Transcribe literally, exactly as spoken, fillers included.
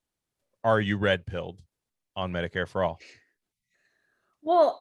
are you red pilled on Medicare for all? Well,